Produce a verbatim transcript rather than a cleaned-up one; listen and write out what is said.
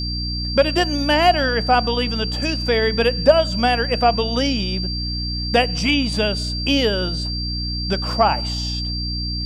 But it didn't matter if I believe in the tooth fairy, but it does matter if I believe that Jesus is the Christ.